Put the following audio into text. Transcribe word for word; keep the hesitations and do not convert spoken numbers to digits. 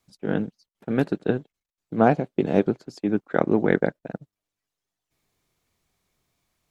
students permitted it, we might have been able to see the trouble way back then.